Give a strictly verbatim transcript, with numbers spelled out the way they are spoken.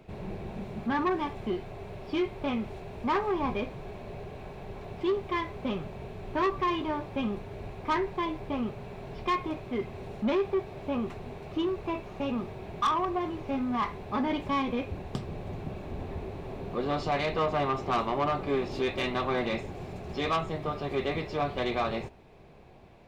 まもなく終点名古屋です。新幹線、東海道線、関西線、地下鉄、名鉄線、近鉄線、青波線はお乗り換えです。ご乗車ありがとうございました。まもなく終点名古屋です。じゅうばん線到着、出口は左側です。